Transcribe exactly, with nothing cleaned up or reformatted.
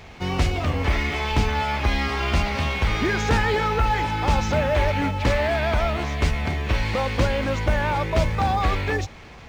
You say you're right, I said who cares? The blame is there for both.